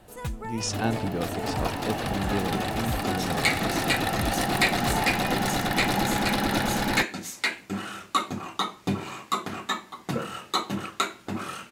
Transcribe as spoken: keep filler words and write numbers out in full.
These antibiotics are often given